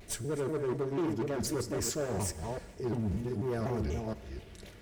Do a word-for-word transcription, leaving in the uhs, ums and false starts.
whether they believed against what they saw in reality.